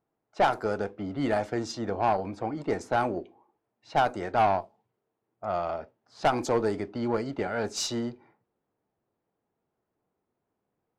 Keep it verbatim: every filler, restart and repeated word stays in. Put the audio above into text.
价格的比例来分析的话，我们从 一点三五 下跌到呃上周的一个低位 一点二七，